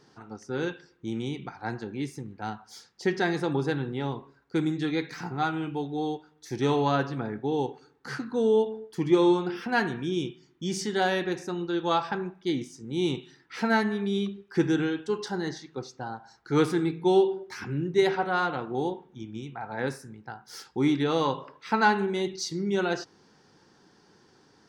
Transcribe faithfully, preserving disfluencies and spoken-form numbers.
하는 것을 이미 말한 적이 있습니다. 칠 장에서 모세는요, 그 민족의 강함을 보고 두려워하지 말고 크고 두려운 하나님이 이스라엘 백성들과 함께 있으니 하나님이 그들을 쫓아내실 것이다. 그것을 믿고 담대하라 라고 이미 말하였습니다. 오히려 하나님의 진멸하신